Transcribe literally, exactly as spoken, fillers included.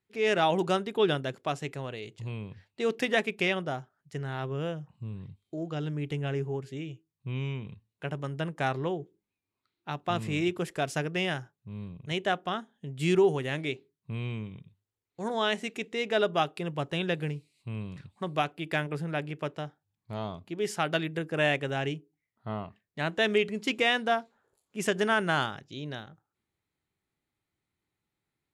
ਕਿ ਰਾਹੁਲ ਗਾਂਧੀ ਕੋਲ ਜਾਂਦਾ ਇੱਕ ਪਾਸੇ ਕਮਰੇ 'ਚ, ਤੇ ਉੱਥੇ ਜਾ ਕੇ ਕਹਿ ਆਉਂਦਾ ਜਨਾਬ ਉਹ ਗੱਲ ਮੀਟਿੰਗ ਵਾਲੀ ਹੋਰ ਸੀ, ਗਠਬੰਧਨ ਕਰ ਲਓ ਆਪਾਂ ਫੇਰ ਹੀ ਕੁਛ ਕਰ ਸਕਦੇ ਹਾਂ, ਨਹੀਂ ਤਾਂ ਆਪਾਂ ਜ਼ੀਰੋ ਹੋ ਜਾਵਾਂਗੇ। ਉਹਨੂੰ ਆਏ ਸੀ ਕਿਤੇ ਗੱਲ ਬਾਕੀ ਨੂੰ ਪਤਾ ਹੀ ਲੱਗਣੀ। ਹੁਣ ਬਾਕੀ ਕਾਂਗਰਸ ਨੂੰ ਲੱਗ ਗਈ ਪਤਾ ਕਿ ਬਈ ਸਾਡਾ ਲੀਡਰ ਕਰਾਇਆ ਗਦਾਰੀ, ਜਾਂ ਤਾਂ ਮੀਟਿੰਗ 'ਚ ਹੀ ਕਹਿ ਦਿੰਦਾ ਕਿ ਸੱਜਣਾ ਨਾ ਜੀ ਨਾ।